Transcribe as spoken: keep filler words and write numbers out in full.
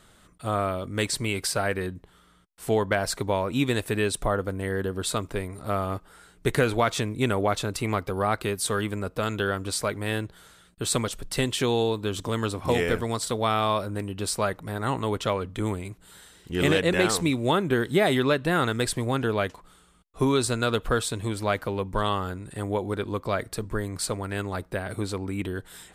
uh, makes me excited for basketball, even if it is part of a narrative or something. Uh, because watching, you know, watching a team like the Rockets or even the Thunder, I'm just like, man, there's so much potential. There's glimmers of hope yeah. every once in a while. And then you're just like, man, I don't know what y'all are doing. You're and let it, it makes me wonder. Yeah, you're let down. It makes me wonder, like, who is another person who's like a LeBron, and what would it look like to bring someone in like that who's a leader?